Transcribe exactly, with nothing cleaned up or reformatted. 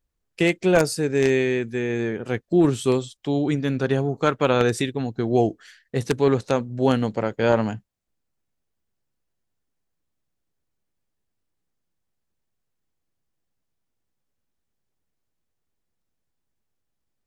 ¿Qué clase de, de recursos tú intentarías buscar para decir como que, wow, este pueblo está bueno para quedarme?